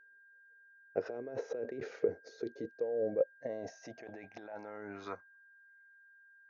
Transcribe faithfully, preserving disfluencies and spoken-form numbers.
Ramassarif, ce qui tombe ainsi que des glaneuses.